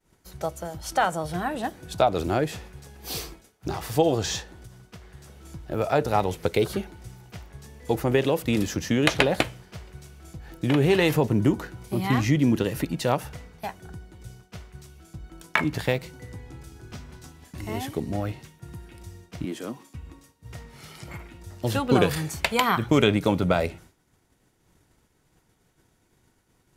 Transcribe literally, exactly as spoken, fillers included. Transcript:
Dat uh, staat als een huis, hè? Staat als een huis. Nou, vervolgens hebben we uiteraard ons pakketje. Ook van witlof, die in de zoetzuur is gelegd. Die doen we heel even op een doek, want ja. die jus die moet er even iets af. Ja. Niet te gek. Okay. Deze komt mooi. Hier zo. Onze poeder. Ja. De poeder die komt erbij.